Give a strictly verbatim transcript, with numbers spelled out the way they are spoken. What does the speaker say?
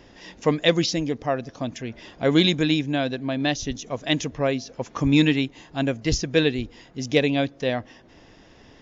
from every single part of the country. I really believe now that my message of enterprise, of community and of disability is getting out there.